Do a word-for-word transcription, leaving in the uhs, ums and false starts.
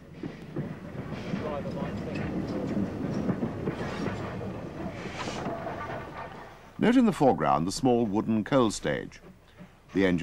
Note in the foreground the small wooden coal stage. The engine